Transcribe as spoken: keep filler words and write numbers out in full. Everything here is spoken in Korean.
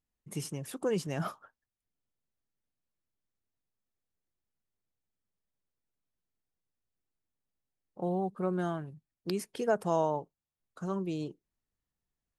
드시네요. 술꾼이시네요. 오, 그러면 위스키가 더 가성비